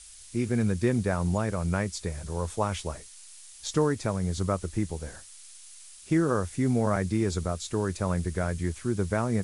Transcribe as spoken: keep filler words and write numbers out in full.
Even in the dimmed down light on nightstand or a flashlight. Storytelling is about the people there. Here are a few more ideas about storytelling to guide you through the valiant